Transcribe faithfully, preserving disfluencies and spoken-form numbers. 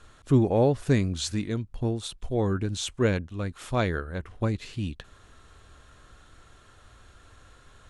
Through all things the impulse poured and spread like fire at white heat.